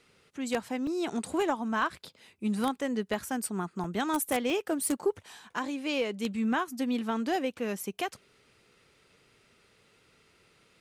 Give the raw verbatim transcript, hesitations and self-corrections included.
Plusieurs familles ont trouvé leur marque. Une vingtaine de personnes sont maintenant bien installées, comme ce couple arrivé début mars deux mille vingt-deux avec ses quatre